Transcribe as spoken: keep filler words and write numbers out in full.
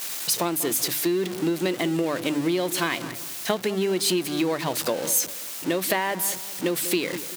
Responses to food, movement, and more in real time, helping you achieve your health goals. No fads, no fear.